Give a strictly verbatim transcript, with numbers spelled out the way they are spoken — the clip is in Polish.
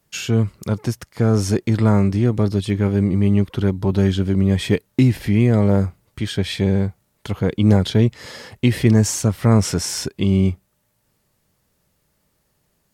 Artystka z Irlandii o bardzo ciekawym imieniu, które bodajże wymienia się Aoife, ale pisze się trochę inaczej. Aoife Nessa Francis i